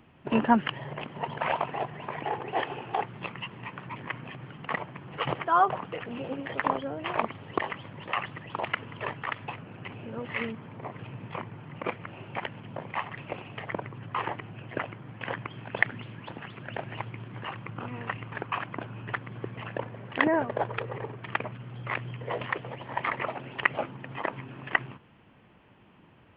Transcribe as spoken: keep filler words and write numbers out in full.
Hier, komm. Lauf. Laufen. No.